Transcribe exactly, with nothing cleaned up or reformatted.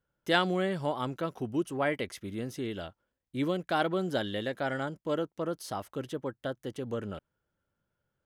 त्यामुळें हो आमकां खुबूच वायट एक्सपिरियन्स येयला, इवन कार्बन जाल्लेल्या कारणान परत परत साफ करचे पडटात तेचे बर्नर.